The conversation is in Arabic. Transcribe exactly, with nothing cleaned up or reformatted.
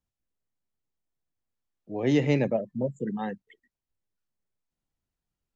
وهي هنا بقى في مصر معاك.